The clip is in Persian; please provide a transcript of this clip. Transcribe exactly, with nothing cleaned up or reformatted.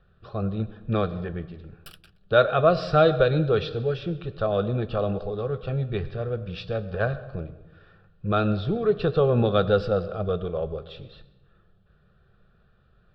خواندیم نادیده بگیریم. در عوض سعی بر این داشته باشیم که تعالیم کلام خدا رو کمی بهتر و بیشتر درک کنیم. منظور کتاب مقدس از ابدالآباد چیست؟